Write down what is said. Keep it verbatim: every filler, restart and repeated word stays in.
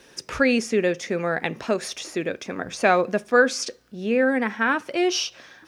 It's pre-pseudotumor and post-pseudotumor. So the first year and a half-ish,